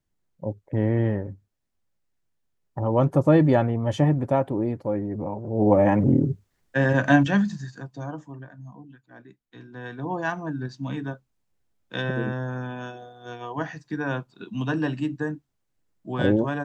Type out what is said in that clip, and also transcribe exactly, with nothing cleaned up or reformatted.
اوكي. هو انت طيب يعني المشاهد بتاعته ايه طيب، او هو يعني؟ آه انا مش عارف انت تت- تعرفه ولا لأ، انا هقول لك عليه اللي هو يعمل اسمه ايه ده. آه واحد كده مدلل جدا، ايوه. واتولد